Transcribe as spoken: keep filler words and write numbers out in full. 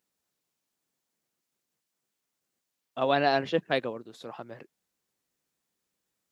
هو انا انا شايف حاجه برضه الصراحه ماهر.